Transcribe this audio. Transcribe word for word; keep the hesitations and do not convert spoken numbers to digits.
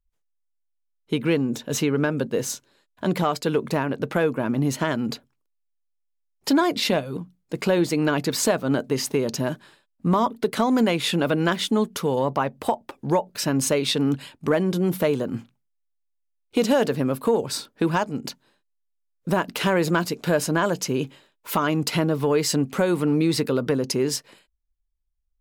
He grinned as he remembered this, and cast a look down at the programme in his hand. Tonight's show, the closing night of seven at this theatre, marked the culmination of a national tour by pop-rock sensation Brendan Phelan. He'd heard of him, of course. Who hadn't? That charismatic personality, fine tenor voice and proven musical abilities,